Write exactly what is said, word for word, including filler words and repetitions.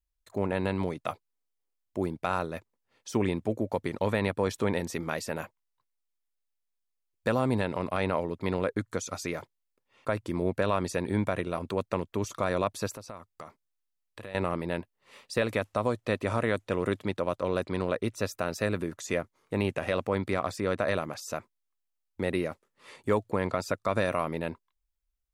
Kun ennen muita. Puin päälle, suljin pukukopin oven ja poistuin ensimmäisenä. Pelaaminen on aina ollut minulle ykkösasia. Kaikki muu pelaamisen ympärillä on tuottanut tuskaa jo lapsesta saakka. Treenaaminen, selkeät tavoitteet ja harjoittelurytmit ovat olleet minulle itsestäänselvyyksiä ja niitä helpoimpia asioita elämässä. Media, joukkueen kanssa kaveraaminen.